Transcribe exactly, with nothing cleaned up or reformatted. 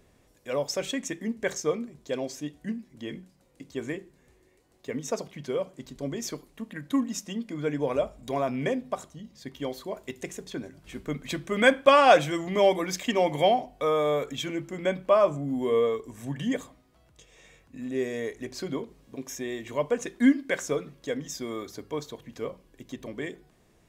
Et alors sachez que c'est une personne qui a lancé une game et qui avait qui a mis ça sur Twitter et qui est tombé sur tout le, tout le listing que vous allez voir là, dans la même partie, ce qui en soi est exceptionnel. Je peux, je peux même pas, je vous mets en, le screen en grand, euh, je ne peux même pas vous, euh, vous lire les, les pseudos. Donc je vous rappelle, c'est une personne qui a mis ce, ce post sur Twitter et qui est tombé